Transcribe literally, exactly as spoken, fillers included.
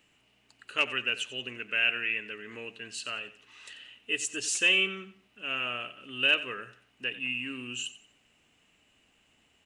cover that's holding the battery and the remote inside. It's the same uh, lever that you use